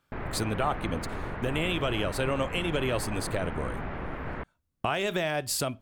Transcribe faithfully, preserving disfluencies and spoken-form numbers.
in the documents than anybody else. I don't know anybody else in this category. I have had some